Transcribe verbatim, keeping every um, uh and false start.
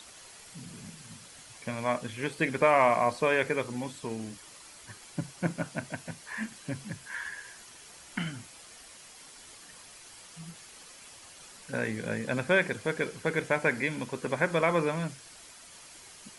كان الع- الجويستيك بتاع عصاية كده في النص و... ايوه ايوه، انا فاكر فاكر فاكر ساعتها الجيم كنت بحب العبها زمان.